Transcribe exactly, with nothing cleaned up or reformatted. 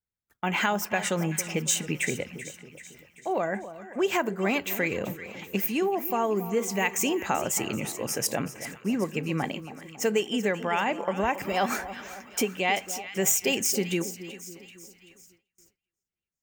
on how special needs kids should be treated. Or, we have a grant for you. If you will follow this vaccine policy in your school system, we will give you money. So they either bribe or blackmail to get the states to do